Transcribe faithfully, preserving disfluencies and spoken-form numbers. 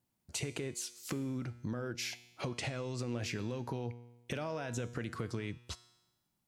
Tickets, food, merch, hotels unless you're local. It all adds up pretty quickly.